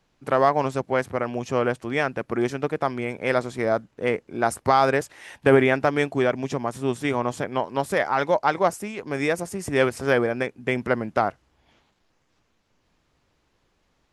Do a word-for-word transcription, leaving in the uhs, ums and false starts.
trabajo no se puede esperar mucho del estudiante, pero yo siento que también eh, la sociedad, eh, las padres deberían también cuidar mucho más a sus hijos, no sé, no, no sé, algo, algo así, medidas así sí debe- se deberían de, de implementar.